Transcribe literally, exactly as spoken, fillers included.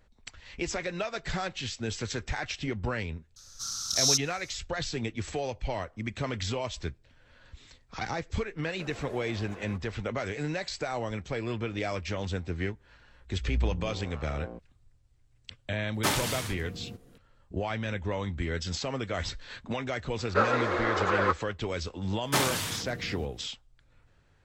It's like another consciousness that's attached to your brain. And when you're not expressing it, you fall apart. You become exhausted. I, I've put it many different ways in, in different... By the way, in the next hour, I'm going to play a little bit of the Alex Jones interview because people are buzzing about it. And we're going to talk about beards, why men are growing beards. And some of the guys... One guy calls us men with beards are being referred to as lumber sexuals.